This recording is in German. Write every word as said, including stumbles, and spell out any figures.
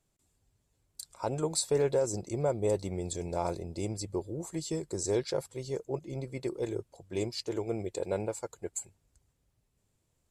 Handlungsfelder sind immer mehrdimensional, indem sie berufliche, gesellschaftliche und individuelle Problemstellungen miteinander verknüpfen.